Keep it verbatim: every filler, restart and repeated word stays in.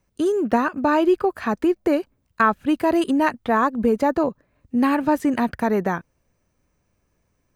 ᱤᱧ ᱫᱟᱜ ᱵᱟᱹᱭᱨᱤ ᱠᱚ ᱠᱷᱟᱹᱛᱤᱨᱛᱮ ᱟᱯᱷᱨᱤᱠᱟ ᱨᱮ ᱤᱧᱟᱹᱜ ᱴᱨᱟᱠ ᱵᱷᱮᱡᱟ ᱫᱚ ᱱᱟᱨᱵᱷᱟᱥᱤᱧ ᱟᱴᱠᱟᱨ ᱮᱫᱟ ᱾